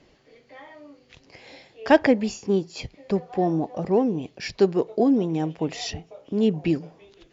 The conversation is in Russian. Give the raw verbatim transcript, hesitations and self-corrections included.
как объяснить тупому роме чтобы он меня больше не бил